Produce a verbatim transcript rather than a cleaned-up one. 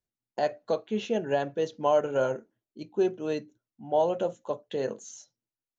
A Caucasian rampage murderer equipped with Molotov cocktails.